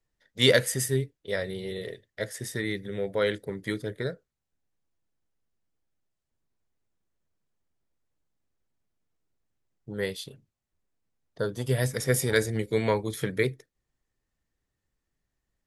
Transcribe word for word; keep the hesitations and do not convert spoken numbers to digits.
دي اكسسوري يعني، اكسسوري للموبايل كمبيوتر كده. ماشي. طب دي جهاز اساسي لازم يكون موجود في البيت؟